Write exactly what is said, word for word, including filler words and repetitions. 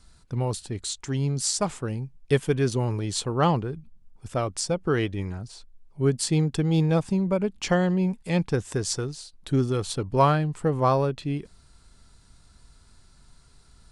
the most extreme suffering, if it is only surrounded, without separating us, would seem to me nothing but a charming antithesis to the sublime frivolity